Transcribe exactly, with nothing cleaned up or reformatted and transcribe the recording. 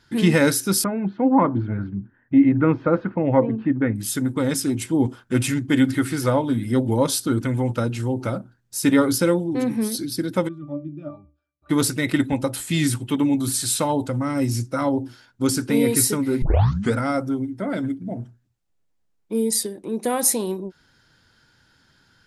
O que Uhum. resta são, são hobbies mesmo. E, e dançar, se for um hobby que, Sim. bem, você me conhece, eu, tipo, eu tive um período que eu fiz aula e eu gosto, eu tenho vontade de voltar. Seria, seria, o, Uhum. seria talvez o hobby ideal. Porque você tem aquele contato físico, todo mundo se solta mais e tal. Você tem a Isso, questão do liberado. Então é muito bom. isso. Então, assim,